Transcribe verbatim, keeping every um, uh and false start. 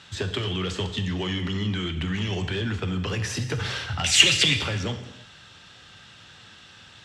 négociateur de la sortie du Royaume-Uni de, de l'Union européenne, le fameux Brexit, à soixante-treize ans.